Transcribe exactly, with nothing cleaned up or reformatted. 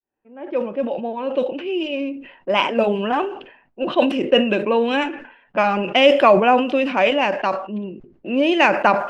Nói chung là cái bộ môn đó tôi cũng thấy lạ lùng lắm, cũng không thể tin được luôn á. Còn ê cầu lông tôi thấy là tập, nghĩ là tập